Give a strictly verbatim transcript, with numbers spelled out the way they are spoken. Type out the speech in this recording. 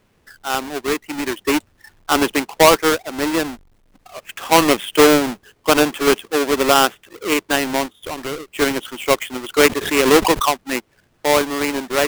um, over eighteen metres deep, and there's been quarter a million of ton of stone gone into it over the last eight, nine months under during its construction. It was great to see a local company, Boyle Marine and Dredge,